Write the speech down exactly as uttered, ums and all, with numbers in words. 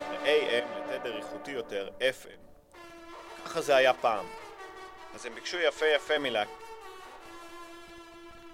מ-איי אם לתדר איכותי יותר, אף אם. ככה זה היה פעם. אז הם ביקשו יפה יפה מלה